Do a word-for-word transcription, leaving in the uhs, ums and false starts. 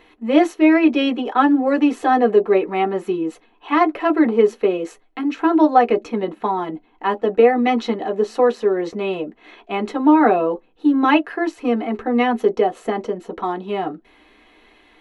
This very day the unworthy son of the great Ramesses had covered his face and trembled like a timid fawn at the bare mention of the sorcerer's name, and tomorrow he might curse him and pronounce a death sentence upon him.